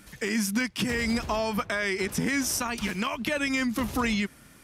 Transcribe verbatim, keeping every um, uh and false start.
is the king of A. It's his site. You're not getting him for free. You